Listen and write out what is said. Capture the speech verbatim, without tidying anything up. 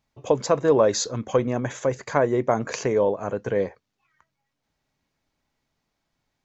Pontarddulais yn poeni am effaith cau ei banc lleol ar y dref.